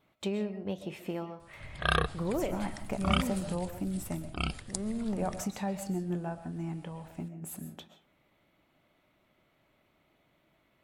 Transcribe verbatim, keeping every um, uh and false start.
do make you feel good. Right. Get those mm. endorphins in. Mm. The oxytocin and the love and the endorphins. And